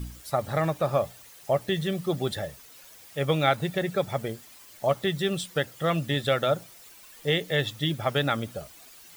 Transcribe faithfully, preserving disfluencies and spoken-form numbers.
साधारणतः ऑटिज्म को बुझाए एवं आधिकारिक भावे autism spectrum disorder A S D भावे नामित।